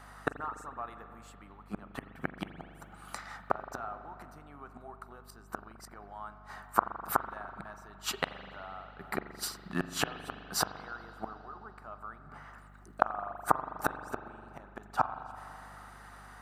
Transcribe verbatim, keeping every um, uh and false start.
is not somebody that we should be looking up to to begin with. But uh, we'll continue with more clips as the weeks go on from, from that message, and uh, it shows some areas where we're recovering uh, from things that we have been taught